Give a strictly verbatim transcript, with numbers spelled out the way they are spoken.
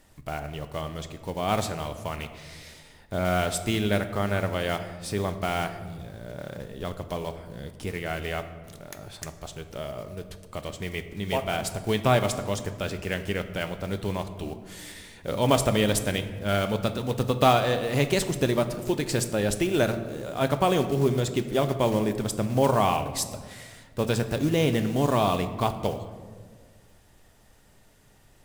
pään, joka on myöskin kova Arsenal-fani. Stiller, Kanerva ja Sillanpää, jalkapallokirjailija, sanopas nyt, nyt katos nimi, nimi päästä, kuin taivasta koskettaisi kirjan kirjoittaja, mutta nyt unohtuu omasta mielestäni, mutta, mutta tota, he keskustelivat futiksesta ja Stiller aika paljon puhui myöskin jalkapalloon liittyvästä moraalista. Totesi, että yleinen moraalikato